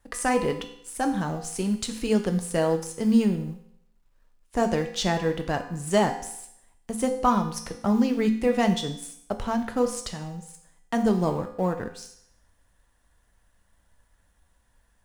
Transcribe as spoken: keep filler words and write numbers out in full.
Excited somehow seemed to feel themselves immune. Feather chattered about Zeps, as if bombs could only wreak their vengeance upon coast towns and the lower orders.